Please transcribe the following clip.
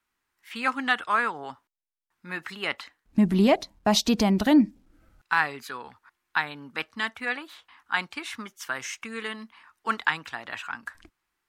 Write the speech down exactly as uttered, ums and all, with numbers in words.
vierhundert Euro. Möbliert. Möbliert? Was steht denn drin? Also, ein Bett natürlich, ein Tisch mit zwei Stühlen und ein Kleiderschrank.